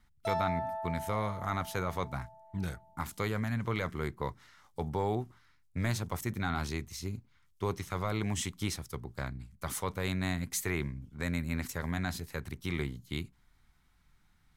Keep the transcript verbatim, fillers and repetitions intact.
και όταν κουνηθώ άναψε τα φώτα. Ναι. Αυτό για μένα είναι πολύ απλοϊκό. Ο Μπόου μέσα από αυτή την αναζήτηση του ότι θα βάλει μουσική σε αυτό που κάνει. Τα φώτα είναι extreme, δεν είναι, είναι φτιαγμένα σε θεατρική λογική.